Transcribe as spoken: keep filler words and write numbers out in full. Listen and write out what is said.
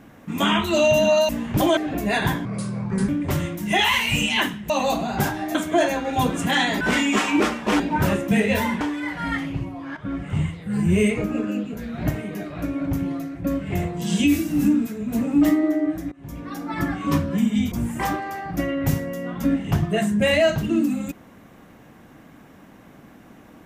My Lord. Hey! Oh, let's play that one more time. Let's play it. Yeah. You. Yes. That's bad blue.